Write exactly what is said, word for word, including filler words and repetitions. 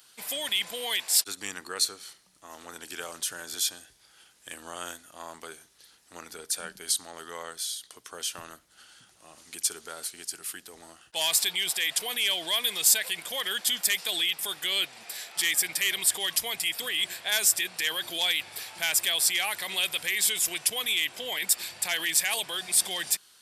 forty points. Just being aggressive, um, wanted to get out in transition and run, um, but wanted to attack their smaller guards, put pressure on them, um, get to the basket, get to the free throw line. Boston used a twenty oh run in the second quarter to take the lead for good. Jason Tatum scored twenty-three, as did Derek White. Pascal Siakam led the Pacers with twenty-eight points. Tyrese Halliburton scored